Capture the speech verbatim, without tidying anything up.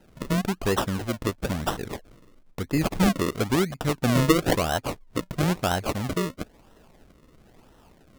then be placed into the book printer. With these printer, avoid to take the number of slots, but twenty-five cents each.